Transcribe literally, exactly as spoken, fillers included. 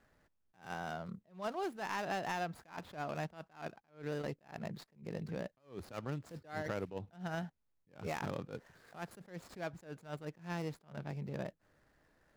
Um, and one was the Ad- Adam Scott show, and I thought that would, I would really like that, and I just couldn't get into it. Oh, Severance? The dark. Incredible. Uh-huh. Yeah, yeah, I love it. I watched the first two episodes, and I was like, oh, I just don't know if I can do it.